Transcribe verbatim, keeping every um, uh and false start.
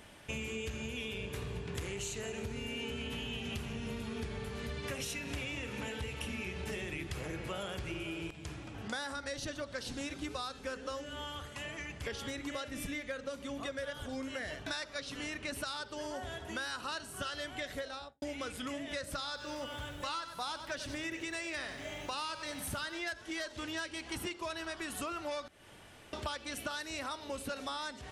बेशर्मी कश्मीर में लिखी तेरी बर्बादी। मैं हमेशा जो कश्मीर की बात करता हूँ, कश्मीर की बात इसलिए करता हूँ क्योंकि मेरे खून में है। मैं कश्मीर के साथ हूँ, मैं हर जालिम के खिलाफ हूँ, मजलूम के साथ हूँ। बात बात कश्मीर की नहीं है, बात इंसानियत की है। दुनिया के किसी कोने में भी जुल्म हो, पाकिस्तानी हम मुसलमान